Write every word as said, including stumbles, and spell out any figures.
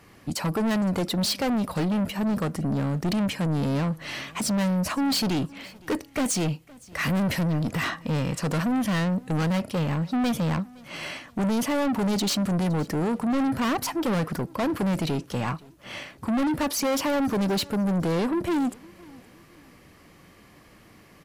적응하는데 좀 시간이 걸린 편이거든요. 느린 편이에요. 하지만 성실히 끝까지 가는 편입니다. 예, 저도 항상 응원할게요. 힘내세요. 오늘 사연 보내주신 분들 모두 굿모닝 팝 삼 개월 구독권 보내드릴게요. 굿모닝 팝스에 사연 보내고 싶은 분들 홈페이지